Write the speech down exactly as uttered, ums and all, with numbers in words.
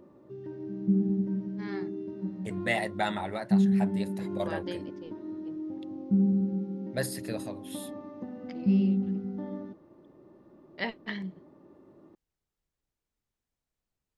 امم اتباعت بقى مع الوقت عشان حد يفتح بره وبعدين وكده. ايه تاني؟ بس كده خلاص. اوكي.